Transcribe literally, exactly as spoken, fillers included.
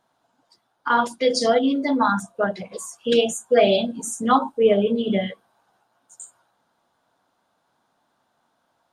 After joining the mass protest, he explained, It's not really needed.